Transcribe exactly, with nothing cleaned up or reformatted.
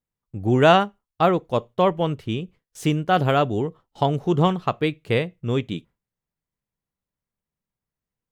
গোড়া আৰু কট্টৰপন্থী চিন্তাধাৰাবোৰ সংশোধন সাপেক্ষে নৈতিক।